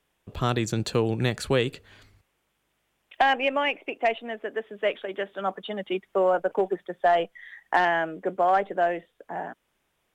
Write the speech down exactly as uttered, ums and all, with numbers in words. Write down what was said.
parties until next week. Um, yeah, my expectation is that this is actually just an opportunity for the caucus to say um, goodbye to those uh,